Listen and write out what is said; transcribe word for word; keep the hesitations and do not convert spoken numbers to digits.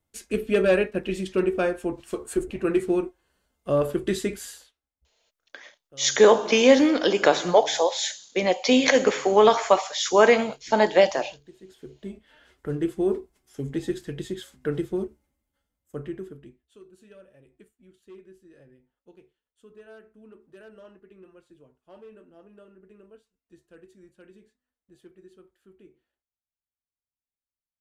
if we have added thirty-six, twenty-five, fifty, twenty-four, uh, fifty-six. Sculpturen liek als moksels binnen tegengevoelig voor verstoring van het wetter. thirty-six, fifty, twenty-four, fifty-six, thirty-six, twenty-four, forty-two, fifty. So this is your array. If you say this is array, okay. So there are two. There are non-repeating numbers. Is what? How many? How many non-repeating numbers? This thirty-six, this thirty-six, this fifty, this fifty.